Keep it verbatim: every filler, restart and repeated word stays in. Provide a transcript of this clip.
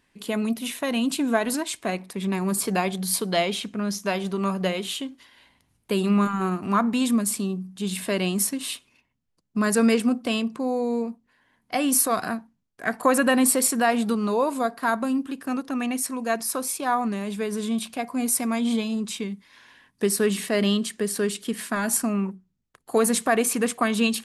que é muito diferente em vários aspectos, né? Uma cidade do Sudeste para uma cidade do Nordeste tem uma, um abismo, assim, de diferenças, mas ao mesmo tempo é isso, a, a coisa da necessidade do novo acaba implicando também nesse lugar do social, né? Às vezes a gente quer conhecer mais gente, pessoas diferentes, pessoas que façam coisas parecidas com a gente,